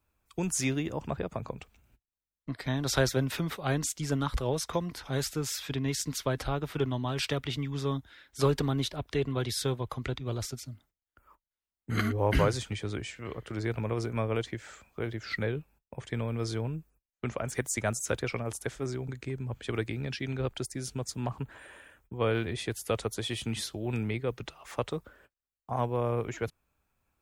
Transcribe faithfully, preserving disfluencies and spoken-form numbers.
Und Siri auch nach Japan kommt. Okay, das heißt, wenn fünf Punkt eins diese Nacht rauskommt, heißt es für die nächsten zwei Tage für den normalsterblichen User, sollte man nicht updaten, weil die Server komplett überlastet sind. Ja, weiß ich nicht. Also ich aktualisiere normalerweise immer relativ, relativ schnell auf die neuen Versionen. fünf Punkt eins hätte es die ganze Zeit ja schon als Dev-Version gegeben, habe mich aber dagegen entschieden gehabt, das dieses Mal zu machen, weil ich jetzt da tatsächlich nicht so einen Mega-Bedarf hatte. Aber ich werde